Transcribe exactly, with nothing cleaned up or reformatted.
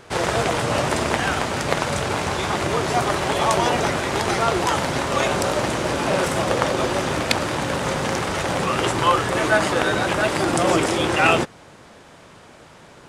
This motor, that's only eight thousand.